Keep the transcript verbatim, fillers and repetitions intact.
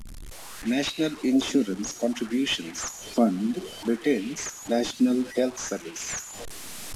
National Insurance Contributions Fund retains National Health Service.